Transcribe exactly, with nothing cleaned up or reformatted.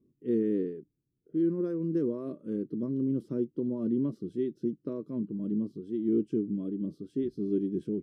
えー、冬のライオンでは、えーと、番組のサイトもありますし、ツイッターアカウントもありますし、YouTube もありますし、すずりで商